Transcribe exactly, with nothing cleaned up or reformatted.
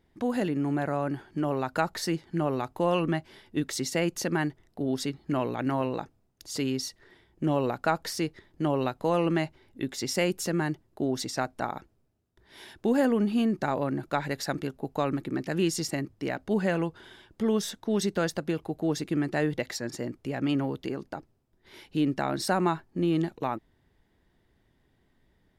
Puhelinnumero on nolla kaksi nolla kolme yksi seitsemän kuusi nolla nolla, siis nolla kaksi nolla kolme yksi seitsemän kuusi nolla nolla. Puhelun hinta on kahdeksan pilkku kolmekymmentäviisi senttiä puhelu plus kuusitoista pilkku kuusikymmentäyhdeksän senttiä minuutilta. Hinta on sama niin lang.